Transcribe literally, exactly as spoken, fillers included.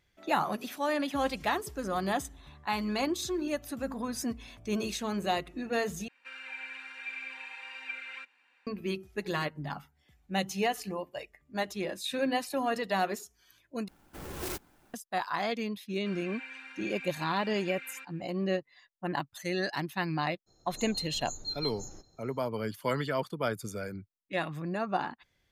Ja, und ich freue mich heute ganz besonders, einen Menschen hier zu begrüßen, den ich schon seit über sieben Jahren Weg begleiten darf. Matthias Lohbrigg. Matthias, schön, dass du heute da bist und bei all den vielen Dingen, die ihr gerade jetzt am Ende von April, Anfang Mai auf dem Tisch habt. Hallo, hallo Barbara, ich freue mich auch dabei zu sein. Ja, wunderbar.